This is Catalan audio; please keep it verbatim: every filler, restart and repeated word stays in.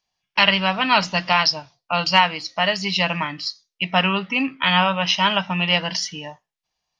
Arribaven els de casa, els avis, pares i germans, i per últim anava baixant la família Garcia.